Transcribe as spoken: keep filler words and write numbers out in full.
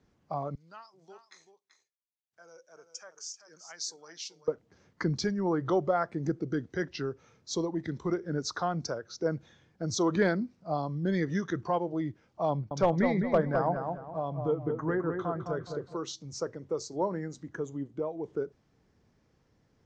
uh, not look at a, at a text in isolation, but continually go back and get the big picture so that we can put it in its context. And and so again, um, many of you could probably um, tell me by now um, the, the greater context of First and Second Thessalonians, because we've dealt with it